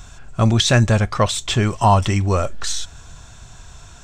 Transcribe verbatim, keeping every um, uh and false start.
and we'll send that across to R D Works.